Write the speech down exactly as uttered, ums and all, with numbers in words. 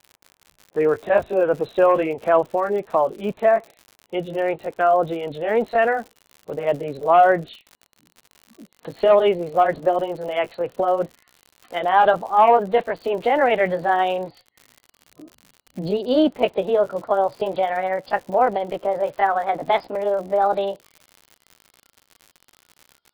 They were tested at a facility in California called E T E C, Engineering Technology Engineering Center, where they had these large facilities, these large buildings, and they actually flowed. And out of all of the different steam generator designs, G E picked the helical coil steam generator, Chuck Boardman, because they felt it had the best maneuverability,